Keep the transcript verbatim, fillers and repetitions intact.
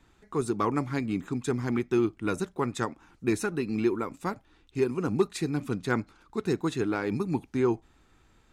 Coi dự báo năm hai nghìn không trăm hai mươi tư là rất quan trọng để xác định liệu lạm phát hiện vẫn ở mức trên năm phần trăm có thể quay trở lại mức mục tiêu.